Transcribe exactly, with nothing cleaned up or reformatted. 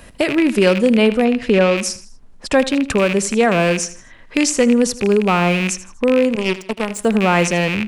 It revealed the neighboring fields, stretching toward the Sierras, whose sinuous blue lines were relieved against the horizon.